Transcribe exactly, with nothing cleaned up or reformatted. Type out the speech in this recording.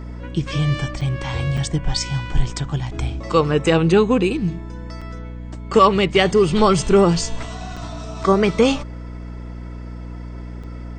y ciento treinta años de pasión por el chocolate. Cómete a un yogurín. Cómete a tus monstruos. Cómete